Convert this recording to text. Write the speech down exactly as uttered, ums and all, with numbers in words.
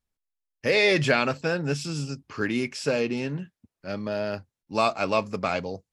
Hey, Jonathan, this is pretty exciting. I'm uh, lo- I love the Bible.